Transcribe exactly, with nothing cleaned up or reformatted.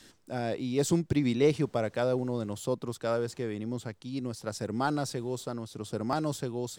Uh, y es un privilegio para cada uno de nosotros cada vez que venimos aquí. Nuestras hermanas se gozan, nuestros hermanos se gozan.